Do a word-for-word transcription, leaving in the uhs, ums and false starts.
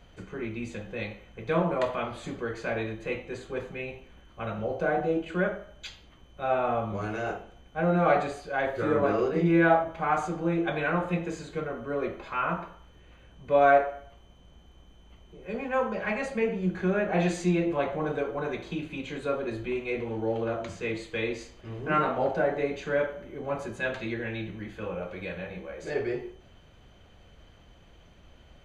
It's a pretty decent thing. I don't know if I'm super excited to take this with me on a multi-day trip. Um, Why not? I don't know. I just I feel like yeah, possibly. I mean, I don't think this is going to really pop, but I mean, no. I guess maybe you could. I just see it like one of the one of the key features of it is being able to roll it up and save space. Mm-hmm. And on a multi-day trip, once it's empty, you're going to need to refill it up again, anyways. Maybe.